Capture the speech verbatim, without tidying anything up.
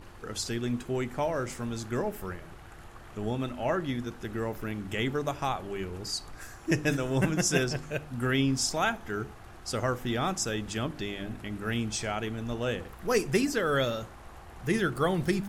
of stealing toy cars from his girlfriend. The woman argued that the girlfriend gave her the Hot Wheels, and the woman says Green slapped her, so her fiance jumped in and Green shot him in the leg. Wait, these are uh, these are grown people.